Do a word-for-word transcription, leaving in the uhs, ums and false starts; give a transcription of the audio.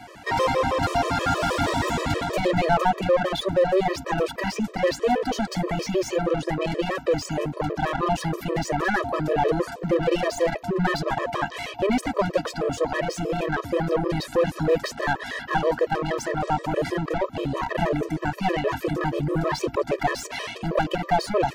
El megavatio hora sube hoy hasta los casi trescientos ochenta y seis euros de media, pese a encontrarnos en fin de semana cuando la luz debería ser más barata. En este contexto, los hogares siguen haciendo un esfuerzo extra, algo que también se nota, por ejemplo, en la ralentización en la firma de nuevas hipotecas. En cualquier caso, la